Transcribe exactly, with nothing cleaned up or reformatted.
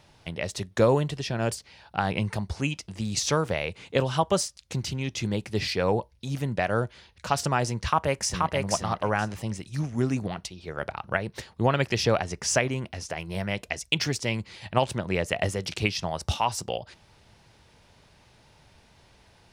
As to go into the show notes uh, and complete the survey. It'll help us continue to make the show even better, customizing topics and, topics and whatnot and around the things that you really want to hear about, right? We want to make the show as exciting, as dynamic, as interesting, and ultimately as, as educational as possible.